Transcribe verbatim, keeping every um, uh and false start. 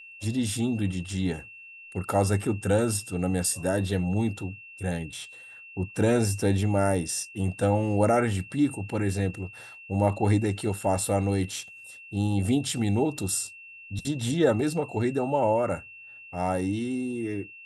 dirigindo de dia, por causa que o trânsito na minha cidade é muito grande. O trânsito é demais. Então, o horário de pico, por exemplo, uma corrida que eu faço à noite em vinte minutos, de dia a mesma corrida é uma hora. Aí